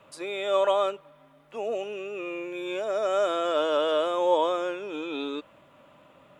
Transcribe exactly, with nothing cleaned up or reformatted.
الدنيا